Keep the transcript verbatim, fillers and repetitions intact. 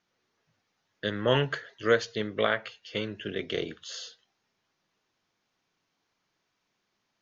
A monk dressed in black came to the gates.